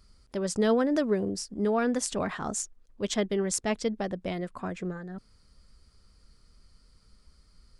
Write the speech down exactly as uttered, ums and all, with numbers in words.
There was no one in the rooms, nor in the storehouse, which had been respected by the band of Quadrumano.